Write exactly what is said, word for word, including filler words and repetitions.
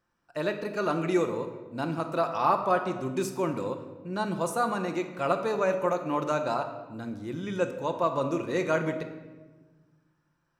Electrical ಅಂಗಡಿಯೋರು ನನ್ ಹತ್ರ ಆ ಪಾಟಿ ದುಡ್ಡಿಸ್ಕೊಂಡು ನನ್ ಹೊಸ ಮನೆಗೆ ಕಳಪೆ ವೈರ್ ಕೊಡಕ್ ನೋಡ್ದಾಗ ನಂಗ್ ಎಲ್ಲಿಲ್ಲದ್ ಕೋಪ ಬಂದು ರೇಗಾಡ್ಬಿಟ್ಟೆ.